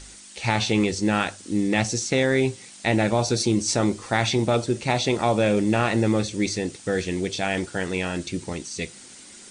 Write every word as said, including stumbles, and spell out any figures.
caching is not necessary. And I've also seen some crashing bugs with caching, although not in the most recent version, which I am currently on two point six.